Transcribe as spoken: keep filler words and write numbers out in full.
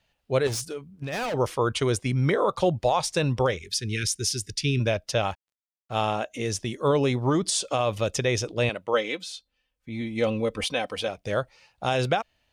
what is now referred to as the Miracle Boston Braves. And yes, this is the team that uh, uh, is the early roots of uh, today's Atlanta Braves, for you young whippersnappers out there. Uh, is about